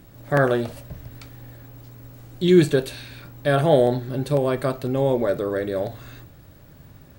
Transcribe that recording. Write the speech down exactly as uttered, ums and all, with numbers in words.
hardly used it at home until I got the NOAA weather radio.